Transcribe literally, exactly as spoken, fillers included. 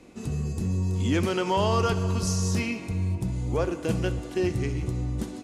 Io me ne moro così guardando a te.